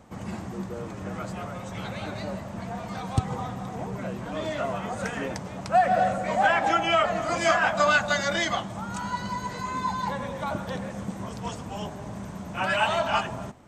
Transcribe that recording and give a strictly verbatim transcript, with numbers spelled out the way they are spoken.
Junior! Junior! Están arriba!